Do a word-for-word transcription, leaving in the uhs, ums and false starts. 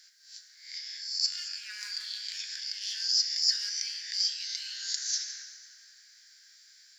Я могу лежать без воды, без еды.